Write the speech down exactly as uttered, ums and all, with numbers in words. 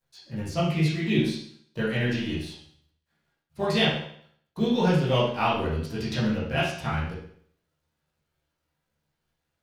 and in some cases reduce, their energy use. For example, Google has developed algorithms that determine the best time to